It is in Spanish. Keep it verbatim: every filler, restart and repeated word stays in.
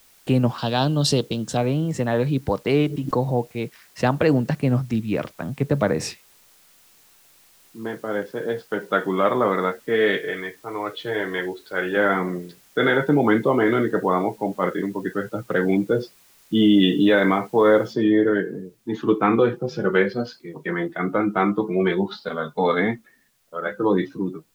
que nos hagan, no sé, pensar en escenarios hipotéticos o que sean preguntas que nos diviertan. ¿Qué te parece? Me parece espectacular. La verdad es que en esta noche me gustaría mm, tener este momento ameno en el que podamos compartir un poquito de estas preguntas y, y además poder seguir eh, disfrutando de estas cervezas que, que me encantan tanto como me gusta el alcohol, ¿eh? La verdad es que lo disfruto.